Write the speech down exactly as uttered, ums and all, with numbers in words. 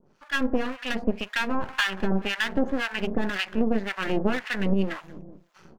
Campeón clasificado al Campeonato Sudamericano de Clubes de Voleibol Femenino.